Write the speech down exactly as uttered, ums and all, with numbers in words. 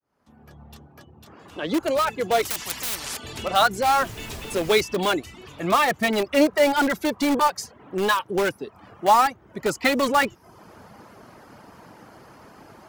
Now, you can lock your bike up with these, but odds are it's a waste of money. In my opinion, anything under fifteen bucks, not worth it. Why? Because cables like